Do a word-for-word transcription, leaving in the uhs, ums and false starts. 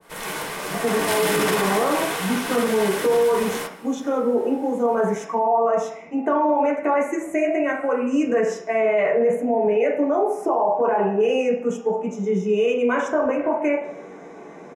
Buscando monitores, buscando inclusão nas escolas. Então, é um momento que elas se sentem acolhidas é, nesse momento, não só por alimentos, por kit de higiene, mas também porque